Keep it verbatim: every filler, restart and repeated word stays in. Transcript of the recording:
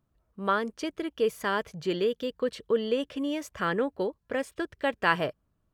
मानचित्र के साथ जिले के कुछ उल्लेखनीय स्थानों को प्रस्तुत करता है।